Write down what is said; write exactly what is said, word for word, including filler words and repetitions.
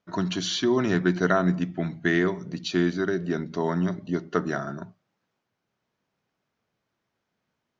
Concessioni ai veterani di Pompeo, di Cesare, di Antonio, di Ottaviano.